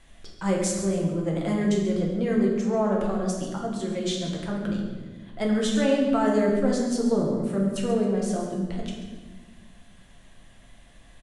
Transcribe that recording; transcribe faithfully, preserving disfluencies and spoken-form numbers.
I exclaimed with an energy that had nearly drawn upon us the observation of the company, and restrained by their presence alone from throwing myself impetuously.